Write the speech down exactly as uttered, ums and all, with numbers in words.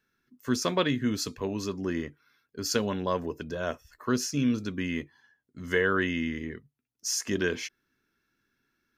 for somebody who supposedly is so in love with death, Chris seems to be very skittish.